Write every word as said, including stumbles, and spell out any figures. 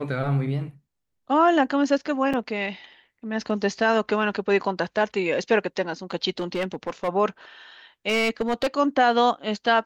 ¿Cómo te va? Muy bien. Hola, ¿cómo estás? Qué bueno que, que me has contestado, qué bueno que pude contactarte y espero que tengas un cachito, un tiempo, por favor. Eh, como te he contado, estaba